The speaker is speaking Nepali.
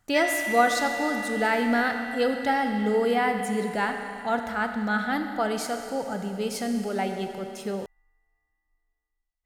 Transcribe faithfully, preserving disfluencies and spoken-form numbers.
त्यस वर्षको जुलाईमा एउटा लोया जिर्गा अर्थात् महान परिषदको अधिवेशन बोलाइएको थियो।